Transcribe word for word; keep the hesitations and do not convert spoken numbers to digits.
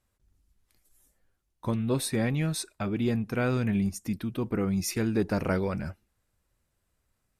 Con doce años habría entrado en el Instituto Provincial de Tarragona.